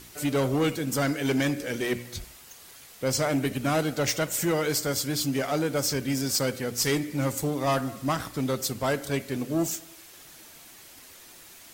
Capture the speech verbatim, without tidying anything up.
wiederholt in seinem Element erlebt. Dass er ein begnadeter Stadtführer ist, das wissen wir alle, dass er dieses seit Jahrzehnten hervorragend macht und dazu beiträgt, den Ruf